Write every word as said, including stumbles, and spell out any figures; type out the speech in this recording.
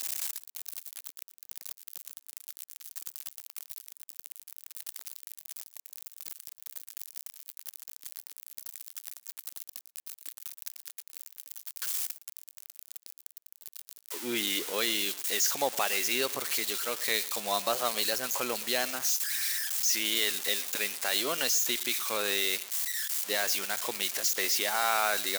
Uy, hoy es como parecido porque yo creo que como ambas familias son colombianas, sí, el, el treinta y uno es típico de, de así una comidita especial, digamos.